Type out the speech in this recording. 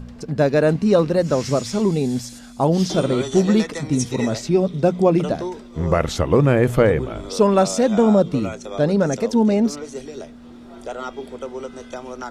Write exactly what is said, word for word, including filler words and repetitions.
de garantir el dret dels barcelonins a un servei públic d'informació de qualitat. Barcelona F M. Són les set del matí. Tenim en aquests moments